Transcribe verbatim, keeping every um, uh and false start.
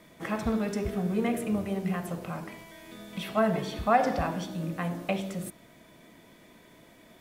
Katrin Rötig von Remax Immobilien im Herzogpark. Ich freue mich, heute darf ich Ihnen ein echtes